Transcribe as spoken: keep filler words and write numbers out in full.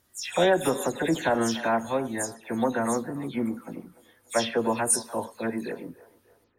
شاید به خاطر کلانشهرهایی است که ما در آن زندگی می‌کنیم و شباهت ساختاری داریم.